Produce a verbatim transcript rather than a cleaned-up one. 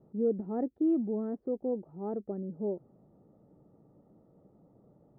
यो धर्के बुवासोको घर पनि हो।